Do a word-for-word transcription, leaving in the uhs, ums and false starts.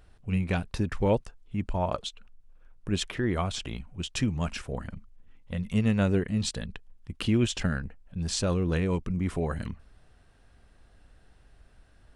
When he got to the twelfth, he paused, but his curiosity was too much for him, and in another instant the key was turned and the cellar lay open before him.